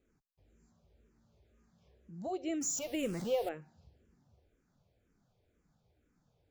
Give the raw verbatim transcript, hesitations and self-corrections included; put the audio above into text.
Будем седым, Ревва.